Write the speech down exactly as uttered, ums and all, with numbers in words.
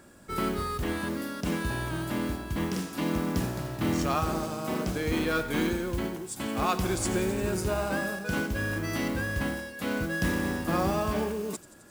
Já dei adeus à tristeza,